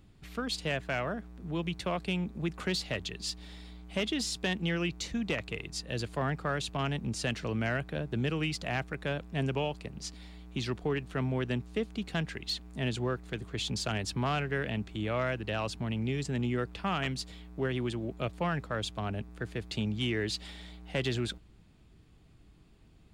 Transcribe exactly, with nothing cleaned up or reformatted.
First half hour, we'll be talking with Chris Hedges. Hedges spent nearly two decades as a foreign correspondent in Central America, the Middle East, Africa, and the Balkans. He's reported from more than fifty countries and has worked for the Christian Science Monitor, N P R, the Dallas Morning News, and the New York Times, where he was a foreign correspondent for fifteen years. Hedges was